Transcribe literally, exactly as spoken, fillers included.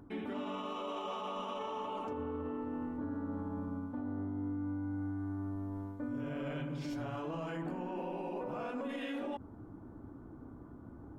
Then shall I go and behold